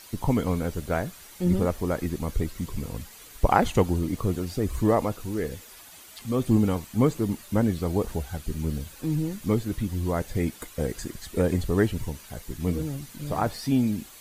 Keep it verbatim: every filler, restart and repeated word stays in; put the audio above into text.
to comment on as a guy mm-hmm. because I feel like, is it my place to comment on? But I struggle with it because, as I say, throughout my career, most of the women, I've, most of the managers I've worked for have been women. Mm-hmm. Most of the people who I take uh, ex- uh, inspiration from have been women. Mm-hmm. Yeah. So I've seen